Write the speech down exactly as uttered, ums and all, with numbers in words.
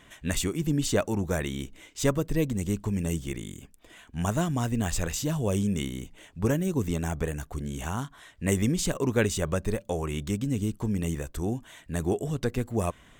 nacio ithimi cia ũrugarĩ ciambatĩre nginyagia ikũmi na igĩrĩ. Mathaa ma thinacara cia hwaĩ-inĩ mbura nĩ ĩgũthiĩ na mbere na kũnyiha na ithimi cia ũrugarĩ ciambatĩre o rĩngĩ nginyagia ikũmi na ithatũ, naguo ũhotekeku wa